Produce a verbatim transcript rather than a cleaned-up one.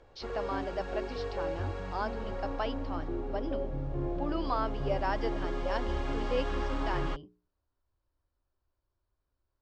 ಶತಮಾನದ ಪ್ರತಿಷ್ಠಾನ ಆಧುನಿಕ ಪೈಥಾನ್ ವನ್ನು ಪುಳುಮಾವಿಯ ರಾಜಧಾನಿಯಾಗಿ ಉಲ್ಲೇಖಿಸುತ್ತಾನೆ.